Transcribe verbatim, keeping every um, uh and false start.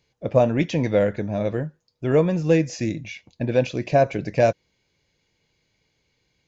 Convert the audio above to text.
Upon reaching Avaricum, however, the Romans laid siege and eventually captured the capital.